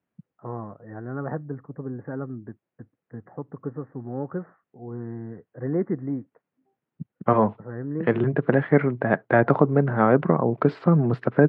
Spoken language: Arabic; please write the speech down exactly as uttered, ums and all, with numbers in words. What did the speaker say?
آه، يعني أنا باحب الكتب اللي فعلًا بت بت بتحط قصص ومواقف وrelated ليك. آه، أنت فاهمني؟ اللي أنت في الآخر أنت ه أنت هتاخد منها عبرة أو قصة مستفادة.